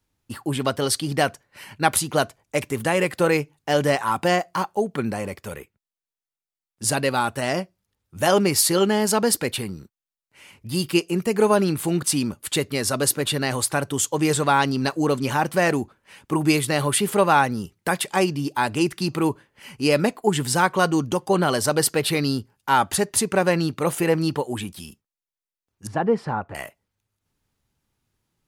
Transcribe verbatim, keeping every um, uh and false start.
jejich uživatelských dat, například Active Directory, L D A P a Open Directory. Za deváté, velmi silné zabezpečení. Díky integrovaným funkcím, včetně zabezpečeného startu s ověřováním na úrovni hardwaru, průběžného šifrování, Touch I D a Gatekeeperu, je Mac už v základu dokonale zabezpečený a předpřipravený pro firemní použití. Za desáté.